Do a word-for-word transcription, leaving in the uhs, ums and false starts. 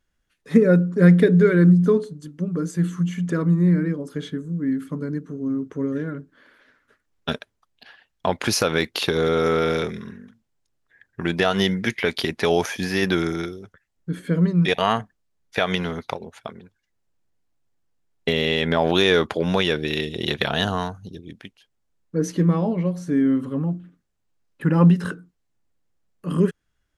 Et à, à quatre deux à la mi-temps, tu te dis, bon, bah c'est foutu, terminé, allez, rentrez chez vous et fin d'année pour, euh, pour le Real. Ouais. En plus, avec euh, le dernier but là, qui a été refusé de Fermine. Perrin, Fermine, euh, pardon, Fermine. Et, mais en vrai, euh, pour moi, il y avait, il y avait rien, hein. Il y avait but. Bah, ce qui est marrant, genre, c'est euh, vraiment que l'arbitre refuse.